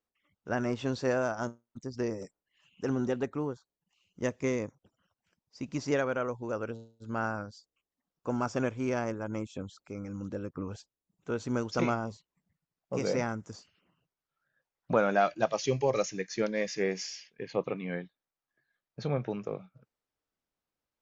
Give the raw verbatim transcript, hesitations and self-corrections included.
la Nation sea antes de, del Mundial de Clubes, ya que sí quisiera ver a los jugadores más, con más energía en la Nations que en el Mundial de Clubes. Entonces sí me gusta Sí, más que ok. sea antes. Bueno, la, la pasión por las elecciones es, es otro nivel. Es un buen punto.